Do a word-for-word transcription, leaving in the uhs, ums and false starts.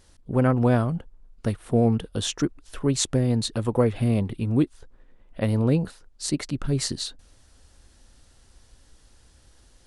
When unwound, they formed a strip three spans of a great hand in width, and in length sixty paces.